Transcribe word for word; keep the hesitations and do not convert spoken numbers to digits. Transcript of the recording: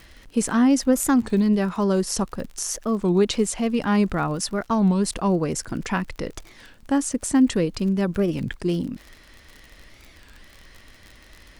His eyes were sunken in their hollow sockets, over which his heavy eyebrows were almost always contracted, thus accentuating their brilliant gleam.